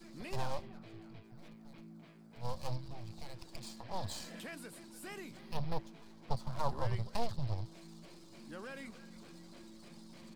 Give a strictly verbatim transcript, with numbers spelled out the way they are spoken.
Nina! Wel, een kerk is van ons. Kansas City! En met dat verhaal over het eigendom. You ready?